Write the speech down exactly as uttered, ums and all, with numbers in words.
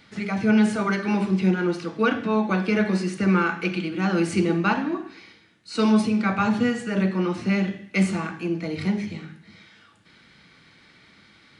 Explicaciones sobre cómo funciona nuestro cuerpo, cualquier ecosistema equilibrado, y sin embargo somos incapaces de reconocer esa inteligencia.